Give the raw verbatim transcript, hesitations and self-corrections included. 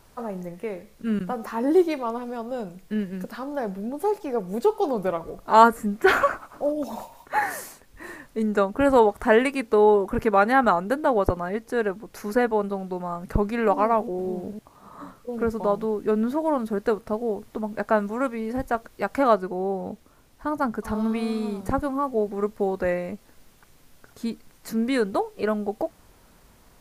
하나 있는 게 음. 난 달리기만 하면은 음, 음. 그 다음날 몸살기가 무조건 오더라고. 아 진짜? 오. 인정. 그래서 막 달리기도 그렇게 많이 하면 안 된다고 하잖아. 일주일에 뭐 두세 번 정도만 격일로 하라고. 음, 음. 그러니까. 그래서 나도 연속으로는 절대 못하고 또 막 약간 무릎이 살짝 약해가지고 항상 그 장비 아. 착용하고 무릎 보호대 기, 준비 운동? 이런 거 꼭